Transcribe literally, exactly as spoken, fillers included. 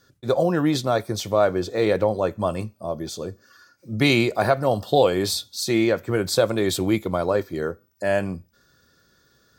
The only reason I can survive is A, I don't like money, obviously. B, I have no employees. C, I've committed seven days a week of my life here. And